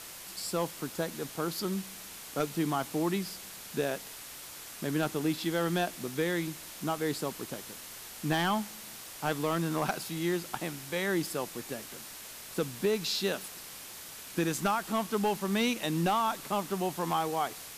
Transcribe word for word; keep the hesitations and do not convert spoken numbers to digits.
self-protective person up through my forties that maybe not the least you've ever met, but very, not very self-protective. Now, I've learned in the last few years, I am very self-protective. It's a big shift that is not comfortable for me and not comfortable for my wife.